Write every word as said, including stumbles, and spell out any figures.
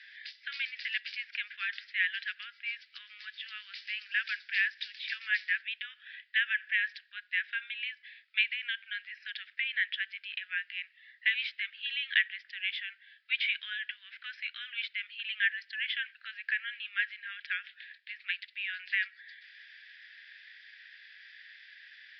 So many celebrities came forward to say a lot about this. Omojua was saying love and prayers to Chioma and Davido, love and prayers to both their families. May they not know this sort of pain and tragedy ever again. I wish them healing and restoration, which we all do. Of course, we all wish them healing and restoration because we can only imagine how tough this might be on them.